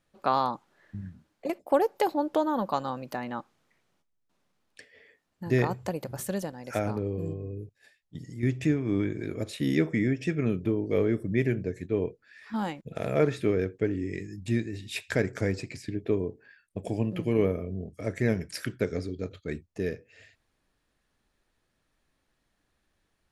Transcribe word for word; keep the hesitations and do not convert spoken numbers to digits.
か、うん。え、これって本当なのかなみたいな、なんかあっで、たりとかするじゃないですあか。うん。の、YouTube、私よく YouTube の動画をよく見るんだけど、はい。あある人はやっぱりじしっかり解析すると、ここのところうんうん。はもう明らかに作った画像だとか言って、